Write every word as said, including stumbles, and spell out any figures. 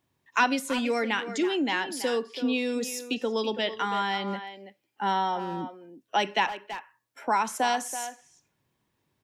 Obviously, Obviously you're not you're doing not that. Doing so, that. Can, so you can you speak a little speak bit a little on, on um, um, like that, like that process? process?